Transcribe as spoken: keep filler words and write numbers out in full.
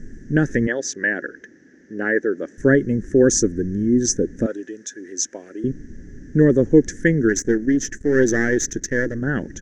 Nothing else mattered, neither the frightening force of the knees that thudded into his body, nor the hooked fingers that reached for his eyes to tear them out.